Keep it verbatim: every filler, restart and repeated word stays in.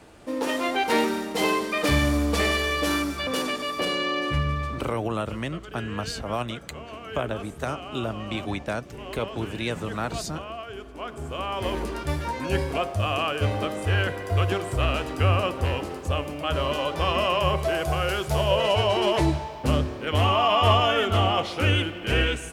Regularment en macedònic per evitar l'ambigüitat que podria donar-se не хватает на всех, кто дерзать готов, самолетов и поездов. Подпевай наши песни.